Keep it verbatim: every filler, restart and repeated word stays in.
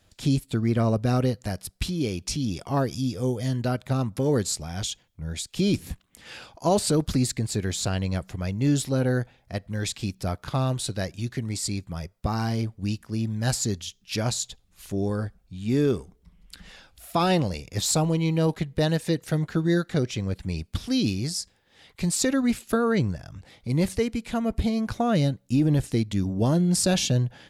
Keith to read all about it. That's P-A-T-R-E-O-N dot com forward slash Nurse Keith. Also, please consider signing up for my newsletter at nurse keith dot com so that you can receive my bi-weekly message just for you. Finally, if someone you know could benefit from career coaching with me, please consider referring them. And if they become a paying client, even if they do one session,